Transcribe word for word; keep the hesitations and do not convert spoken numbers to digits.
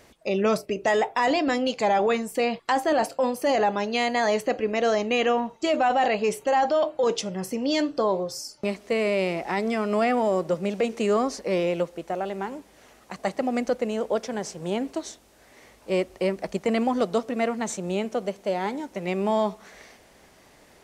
El hospital alemán nicaragüense hasta las once de la mañana de este primero de enero llevaba registrado ocho nacimientos. En este año nuevo dos mil veintidós, eh, el hospital alemán hasta este momento ha tenido ocho nacimientos. Eh, eh, aquí tenemos los dos primeros nacimientos de este año. Tenemos